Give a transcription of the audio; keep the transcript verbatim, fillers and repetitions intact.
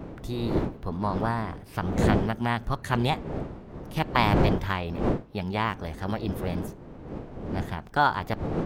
ที่ผมมองว่าสำคัญมากๆเพราะคำนี้แค่แปลเป็นไทยเนี่ยยังยากเลยคำว่า influence นะครับก็อาจจะ